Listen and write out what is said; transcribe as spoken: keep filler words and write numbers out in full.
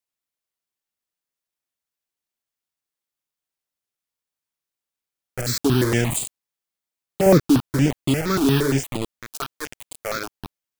descobrimento. É maneira de